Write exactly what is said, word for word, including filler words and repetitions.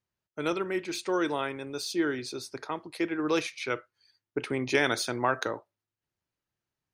Another major storyline in this series is the complicated relationship between Janice and Marco.